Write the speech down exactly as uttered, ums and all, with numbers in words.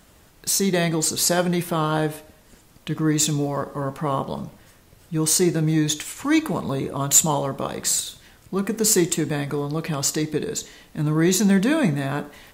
seat angles of seventy-five degrees or more are a problem. You'll see them used frequently on smaller bikes. Look at the seat tube angle and look how steep it is. And the reason they're doing that